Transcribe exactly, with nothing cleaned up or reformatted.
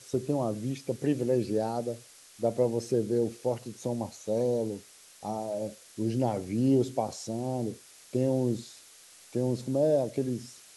você tem uma vista privilegiada, dá para você ver o Forte de São Marcelo, a, os navios passando, tem uns, tem uns, como é, aqueles